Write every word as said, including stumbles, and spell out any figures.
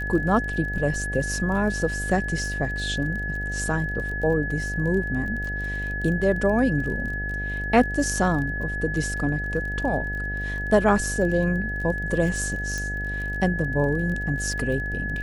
could not repress their smiles of satisfaction at the sight of all this movement in their drawing room, at the sound of the disconnected talk, the rustling of dresses, and the bowing and scraping.